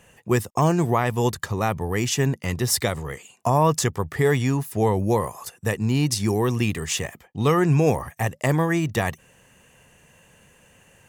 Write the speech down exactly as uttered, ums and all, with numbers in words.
with unrivaled collaboration and discovery, all to prepare you for a world that needs your leadership. Learn more at emory dot